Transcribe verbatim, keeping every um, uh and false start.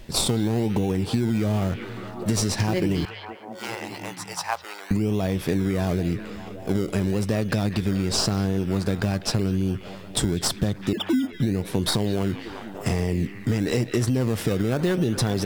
It's so long ago, and here we are. This is happening. And it's, it's happening in real life, in reality. And was that God giving me a sign? Was that God telling me to expect it, you know, from someone? And man, it, it's never failed me. Now, there have been times